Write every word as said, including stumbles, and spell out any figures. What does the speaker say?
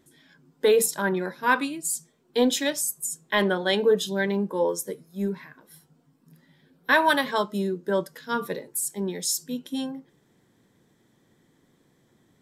based on your hobbies, interests, and the language learning goals that you have. I want to help you build confidence in your speaking,